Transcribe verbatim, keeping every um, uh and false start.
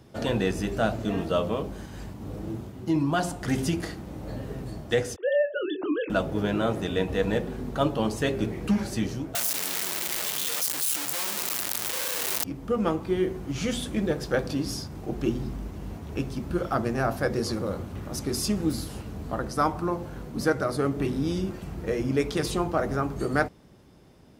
Chacun des États que nous avons, une masse critique d'experts de la gouvernance de l'Internet quand on sait que tout se joue. Il peut manquer juste une expertise au pays et qui peut amener à faire des erreurs. Parce que si vous, par exemple, vous êtes dans un pays et il est question, par exemple, de mettre